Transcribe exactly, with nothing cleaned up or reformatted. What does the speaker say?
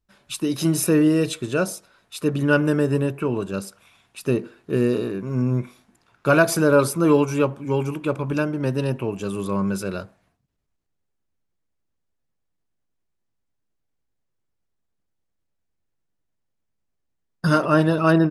İşte ikinci seviyeye çıkacağız. İşte bilmem ne medeniyeti olacağız. İşte e, m, galaksiler arasında yolcu yap- yolculuk yapabilen bir medeniyet olacağız o zaman mesela. Ha, aynen aynen